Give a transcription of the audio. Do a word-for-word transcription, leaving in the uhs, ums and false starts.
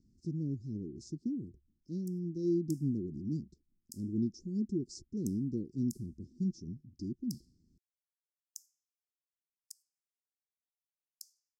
to know how it was secured, and they didn't know what he meant, and when he tried to explain, their incomprehension deepened.